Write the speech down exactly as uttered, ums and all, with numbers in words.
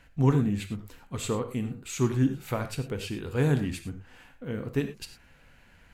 modernisme, og så en solid faktabaseret realisme. Og den